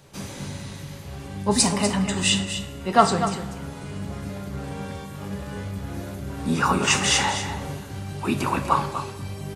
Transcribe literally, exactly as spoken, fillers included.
我不想开他们出事，别告诉人家。以后有什么事，我一定会帮忙。